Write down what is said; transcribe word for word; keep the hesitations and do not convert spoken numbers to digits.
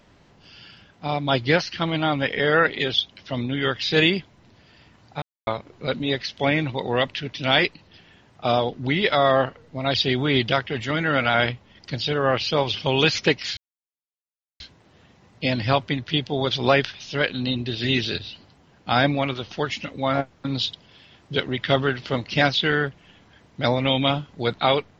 Uh, my guest coming on the air is from New York City. Uh, let me explain what we're up to tonight. Uh, we are, when I say we, Doctor Joyner and I consider ourselves holistics in helping people with life-threatening diseases. I'm one of the fortunate ones that recovered from cancer, melanoma, without